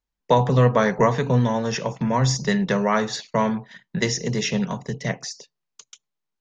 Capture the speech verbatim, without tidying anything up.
Popular biographical knowledge of Marsden derives from this edition of the text.